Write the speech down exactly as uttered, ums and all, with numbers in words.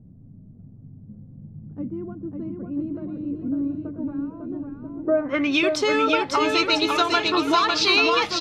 I do want to say for anybody who stuck around. And YouTube, YouTube, thank you so much for watching.